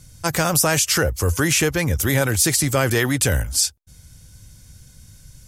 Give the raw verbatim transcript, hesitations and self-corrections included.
dot com slash trip for free shipping and three sixty-five day returns.